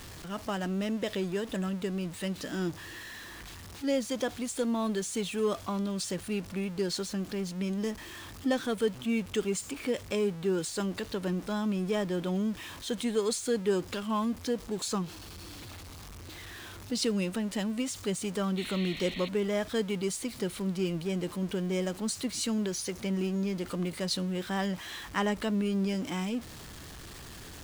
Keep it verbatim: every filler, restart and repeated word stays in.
Par rapport à la même période de l'an deux mille vingt et un, les établissements de séjour en ont servi plus de soixante-treize mille. Le revenu touristique est de cent quatre-vingt-un milliards de dong, soit une hausse de quarante pour cent. M. Nguyen Phan Thanh, vice-président du comité populaire du district de Phong Dien, vient de contrôler la construction de certaines lignes de communication rurale à la commune Nhân Ái.